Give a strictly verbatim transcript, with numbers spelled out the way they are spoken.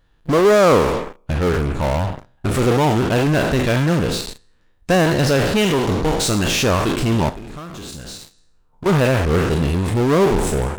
"Moreau!" I heard him call, and for the moment I did not think I noticed. Then, as I handled the books on the shelf, it came up in consciousness. Where had I heard the name of Moreau before?